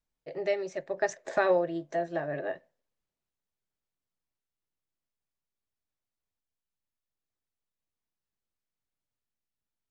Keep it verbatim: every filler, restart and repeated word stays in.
De mis épocas favoritas, la verdad.